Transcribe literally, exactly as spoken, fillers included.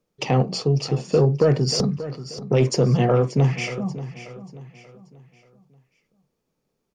Council to Phil Bredesen, later Mayor of Nashville.